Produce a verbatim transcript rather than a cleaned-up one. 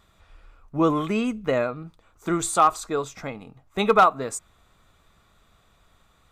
will lead them through soft skills training. Think about this.